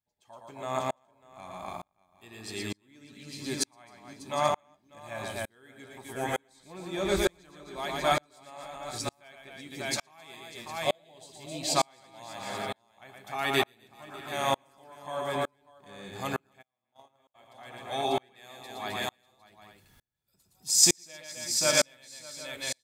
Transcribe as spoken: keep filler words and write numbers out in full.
tarpon knot. Uh, it is a really easy to tie ute knot. It has very good performance. One of the other things I really like about this knot is the fact that you can tie it in almost any size line. I've tied it in one hundred pound fluorocarbon and one hundred pound. I've tied it all the way down to like six X and seven X.